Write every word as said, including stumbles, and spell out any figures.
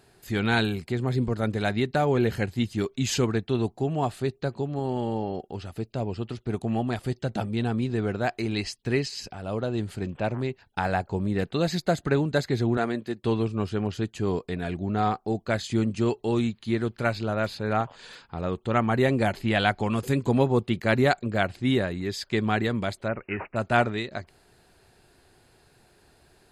¿Qué es más importante, la dieta o el ejercicio? Y sobre todo, ¿cómo afecta, cómo os afecta a vosotros, pero cómo me afecta también a mí, de verdad, el estrés a la hora de enfrentarme a la comida? Todas estas preguntas que seguramente todos nos hemos hecho en alguna ocasión, yo hoy quiero trasladársela a la doctora Marian García. La conocen como Boticaria García, y es que Marian va a estar esta tarde aquí